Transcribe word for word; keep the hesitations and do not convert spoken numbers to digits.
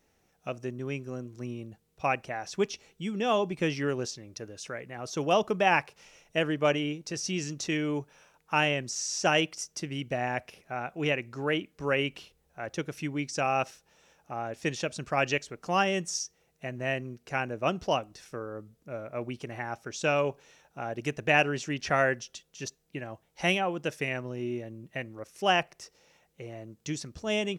of the New England Lean podcast, which you know because you're listening to this right now. So welcome back, everybody, to season two. I am psyched to be back. Uh, we had a great break. I uh, took a few weeks off, uh, finished up some projects with clients, and then kind of unplugged for a, a week and a half or so uh, to get the batteries recharged, just, you know, hang out with the family and, and reflect and do some planning